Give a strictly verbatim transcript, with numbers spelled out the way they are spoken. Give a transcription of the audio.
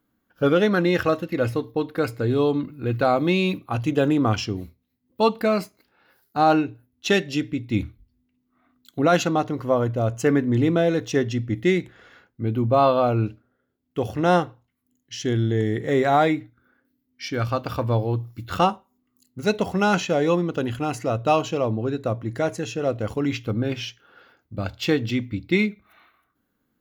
חברים, אני החלטתי לעשות פודקאסט היום, לטעמי עתידני משהו. פודקאסט על צ'אט ג'י פי טי. אולי שמעתם כבר את הצמד מילים האלה, צ'אט ג'י פי טי. מדובר על תוכנה של איי איי שאחת החברות פיתחה. וזו תוכנה שהיום אם אתה נכנס לאתר שלה או מוריד את האפליקציה שלה, אתה יכול להשתמש בצ'אט ג'י פי טי.